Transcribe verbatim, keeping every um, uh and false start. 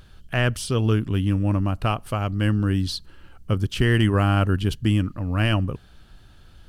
absolutely, you know, one of my top five memories of the charity ride or just being around. But